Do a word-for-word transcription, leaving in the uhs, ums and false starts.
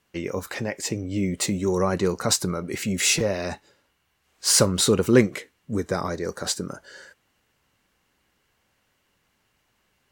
of connecting you to your ideal customer if you share some sort of link with that ideal customer.